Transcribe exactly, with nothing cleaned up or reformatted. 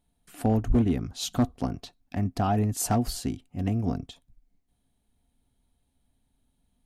Fort William, Scotland, and died in Southsea in England.